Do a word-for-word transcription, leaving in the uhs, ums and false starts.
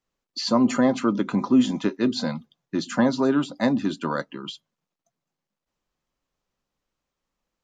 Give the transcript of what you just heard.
Some transferred the conclusion to Ibsen, his translators, and his directors.